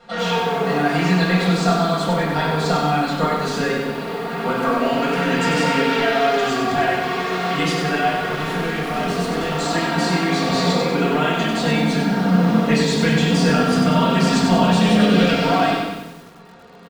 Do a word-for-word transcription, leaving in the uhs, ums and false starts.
You know, he's in the mix with someone, swapping paint with someone, and it's great to see. Went for a moment through the T C M garages and paddock yesterday. Familiar faces to the second series, consisting with a range of teams and their suspension setups tonight. This is Titus, who's got a bit of break.